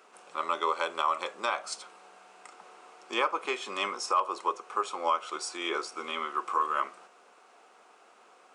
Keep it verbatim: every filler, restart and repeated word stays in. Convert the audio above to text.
I'm going to go ahead now and hit next. The application name itself is what the person will actually see as the name of your program.